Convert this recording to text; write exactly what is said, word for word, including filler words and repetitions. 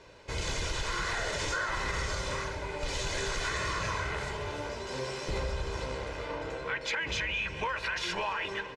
Attention, ye worthless swine!